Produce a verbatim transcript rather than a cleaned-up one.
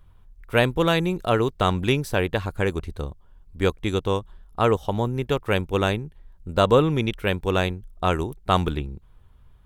Trampolining আৰু tumbling চাৰিটা শাখাৰে গঠিত: ব্যক্তিগত আৰু সমন্বিত ট্ৰেম্প'লাইন, ডাবল মিনি ট্ৰেম্প'লাইন, আৰু টাম্বলিং।